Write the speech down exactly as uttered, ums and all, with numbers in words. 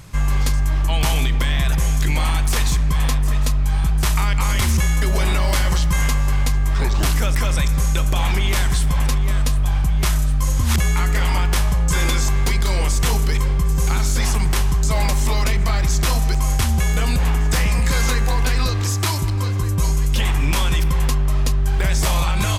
Only bad, get my attention. I, I ain't f***ing with no average. Cause, cause ain't about me average. I got my in this, we going stupid. I see some on the floor, they body stupid. Them dating cause they broke, they lookin' stupid. Getting money, that's all I know.